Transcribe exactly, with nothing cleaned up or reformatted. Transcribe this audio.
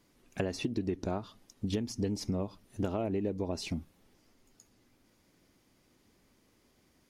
À la suite de départ, James Densmore aidera à l'élaboration.